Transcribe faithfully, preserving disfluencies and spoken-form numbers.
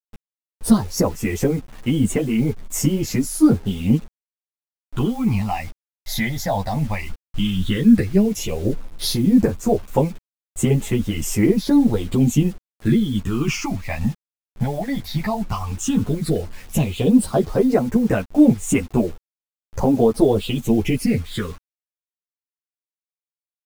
在校学生一千零七十四名。多年来，学校党委以严的要求、实的作风，坚持以学生为中心，立德树人，努力提高党建工作在人才培养中的贡献度，通过做实组织建设，